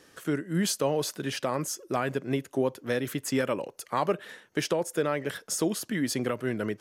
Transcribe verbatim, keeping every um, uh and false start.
für uns hier aus der Distanz leider nicht gut verifizieren lässt. Aber wie steht es denn eigentlich sonst bei uns in Graubünden mit